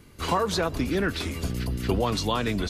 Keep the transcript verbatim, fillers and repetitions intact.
carves out the inner teeth, the ones lining the